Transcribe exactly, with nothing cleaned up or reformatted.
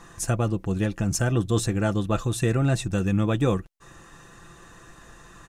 Sábado podría alcanzar los doce grados bajo cero en la ciudad de Nueva York.